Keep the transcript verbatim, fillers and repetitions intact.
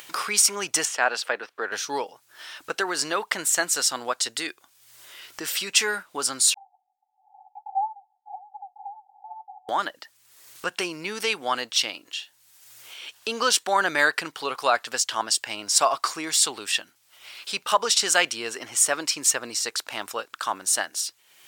increasingly dissatisfied with British rule, but there was no consensus on what to do. The future was uncertain. Wanted, but they knew they wanted change. English-born American political activist Thomas Paine saw a clear solution. He published his ideas in his seventeen seventy-six pamphlet, Common Sense.